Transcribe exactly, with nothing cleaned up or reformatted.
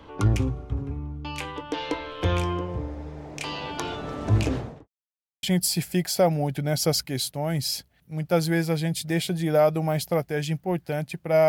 A gente se fixa muito nessas questões, muitas vezes a gente deixa de lado uma estratégia importante para